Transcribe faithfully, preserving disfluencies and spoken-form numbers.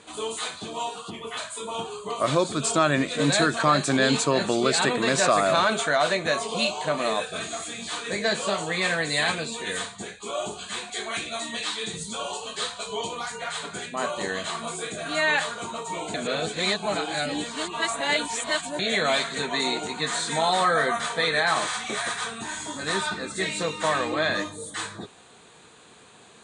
I hope it's not an intercontinental that's, that's ballistic missile. I don't think missile. That's a contrail. I think that's heat coming off them. I think that's something re-entering the atmosphere. My theory. Yeah. Can get one out. Meteorite, because it'd be, it gets smaller or it'd fade out. It is, it's getting so far away.